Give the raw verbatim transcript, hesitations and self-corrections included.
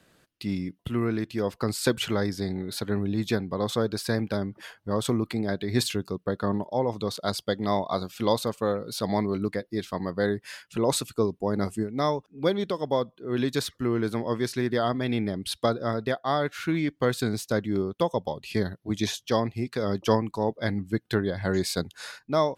the plurality of conceptualizing certain religion, but also at the same time, we're also looking at the historical background, all of those aspects. Now, as a philosopher, someone will look at it from a very philosophical point of view. Now, when we talk about religious pluralism, obviously there are many names, but uh, there are three persons that you talk about here, which is John Hick, uh, John Cobb, and Victoria Harrison. Now,